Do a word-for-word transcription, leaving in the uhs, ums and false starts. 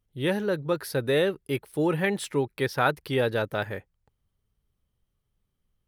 यह लगभग सदैव एक फ़ोरहैंड स्ट्रोक के साथ किया जाता है।